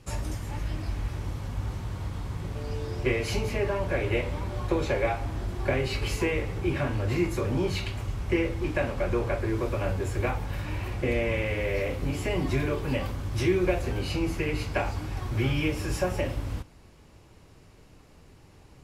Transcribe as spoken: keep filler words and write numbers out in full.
えー、申請段階で当社が外資規制違反の事実を認識していたのかどうかということなんですが、えー、にせんじゅうろくねんじゅうがつに申請した ビーエス 左遷